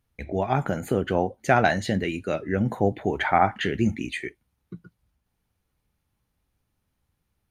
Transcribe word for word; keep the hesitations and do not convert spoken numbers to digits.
美国阿肯色州加兰县的一个人口普查指定地区。